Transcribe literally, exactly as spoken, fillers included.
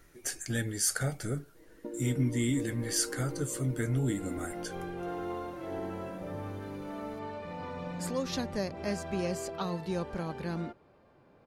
Mit Lemniskate eben die Lemniskate von Bernoulli gemeint. Slušate S B S audio program.